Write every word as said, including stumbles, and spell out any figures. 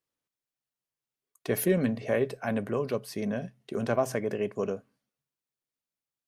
Der Film enthält eine Blowjob-Szene, die unter Wasser gedreht wurde.